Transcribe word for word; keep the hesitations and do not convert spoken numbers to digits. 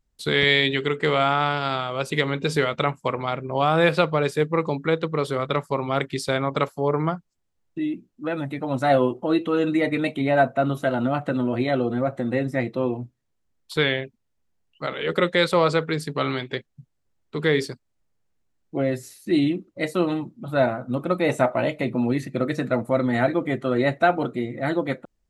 Entonces, yo creo que va, básicamente se va a transformar. No va a desaparecer por completo, pero se va a transformar quizá en otra forma. Sí, bueno, es que como sabes, ho- hoy todo el día tiene que ir adaptándose a las nuevas tecnologías, a las nuevas tendencias y todo. Sí, bueno, yo creo que eso va a ser principalmente. ¿Tú qué dices? Pues sí, eso, o sea, no creo que desaparezca y como dice, creo que se transforme. Es algo que todavía está porque es algo que está.